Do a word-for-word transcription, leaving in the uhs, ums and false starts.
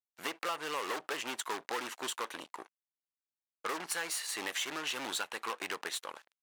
vyplavilo loupežnickou polívku z kotlíku. Rumcajs si nevšiml, že mu zateklo i do pistole.